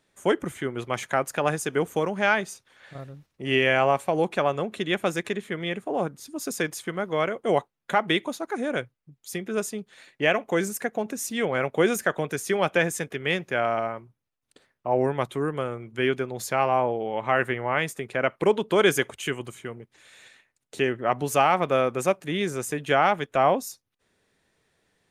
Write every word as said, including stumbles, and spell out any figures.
foi pro filme. Os machucados que ela recebeu foram reais. Cara. E ela falou que ela não queria fazer aquele filme. E ele falou, se você sair desse filme agora, eu acabei com a sua carreira. Simples assim. E eram coisas que aconteciam. Eram coisas que aconteciam até recentemente. A, a Uma Thurman veio denunciar lá o Harvey Weinstein, que era produtor executivo do filme. Que abusava da, das atrizes, assediava e tal.